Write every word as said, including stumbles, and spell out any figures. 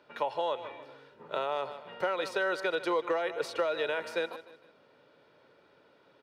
Cajon. Uh, apparently Sarah's going to do a great Australian accent.